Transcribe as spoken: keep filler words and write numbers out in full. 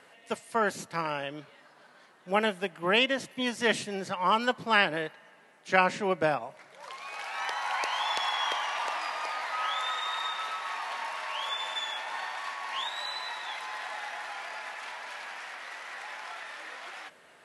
the first time, one of the greatest musicians on the planet, Joshua Bell.